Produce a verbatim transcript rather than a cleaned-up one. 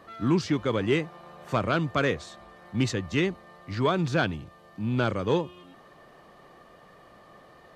Lúcio Cavaller, Ferran Parés. Missatger, Joan Zani. Narrador,